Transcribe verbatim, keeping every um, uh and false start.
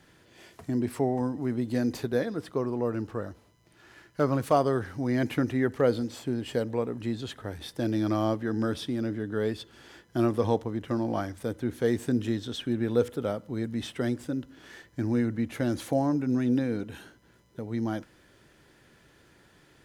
And before we begin today, let's go to the Lord in prayer. Heavenly Father, we enter into your presence through the shed blood of Jesus Christ, standing in awe of your mercy and of your grace and of the hope of eternal life, that through faith in Jesus we would be lifted up, we would be strengthened, and we would be transformed and renewed, that we might